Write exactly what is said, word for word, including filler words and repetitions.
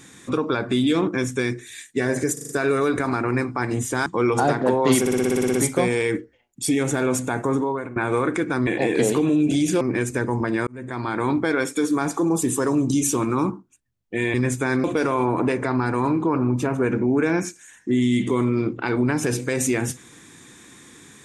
Otro platillo, este, ya ves que está luego el camarón empanizado o los Ah, el tacos, típico. este, sí, o sea, los tacos gobernador, que también Ok. es como un guiso, este, acompañado de camarón, pero este es más como si fuera un guiso, ¿no? Eh, están, pero de camarón con muchas verduras y con algunas especias.